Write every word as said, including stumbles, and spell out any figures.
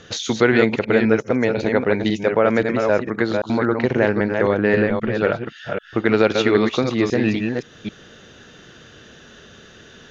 súper bien que aprendas también, o sea, que aprendiste a parametrizar, porque eso es como lo que realmente vale de la impresora, porque los archivos los consigues en línea